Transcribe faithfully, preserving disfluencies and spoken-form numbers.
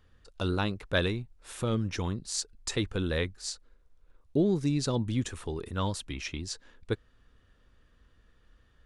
a lank belly, firm joints, taper legs. All these are beautiful in our species, but